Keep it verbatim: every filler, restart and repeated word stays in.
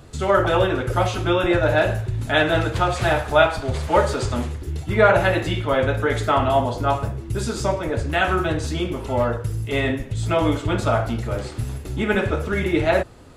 Storability, the crushability of the head, and then the Tough Snap collapsible support system, you got a headed decoy that breaks down to almost nothing. This is something that's never been seen before in Snow Goose windsock decoys. Even if the three D head